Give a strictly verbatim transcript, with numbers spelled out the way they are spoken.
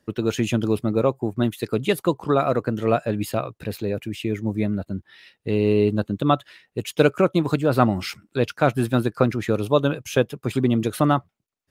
lutego sześćdziesiątego ósmego roku w Memphis jako dziecko króla rock'n'rolla Elvisa Presleya. Oczywiście już mówiłem na ten, na ten temat. Czterokrotnie wychodziła za mąż, lecz każdy związek kończył się rozwodem. Przed poślubieniem Jacksona